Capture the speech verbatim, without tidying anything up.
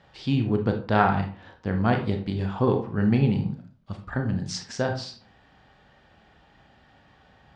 If he would but die, there might yet be a hope remaining of permanent success.